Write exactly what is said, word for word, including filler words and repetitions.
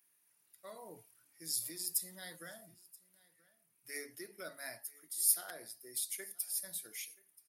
Oh, he's visiting Iran. The diplomat criticized the strict censorship.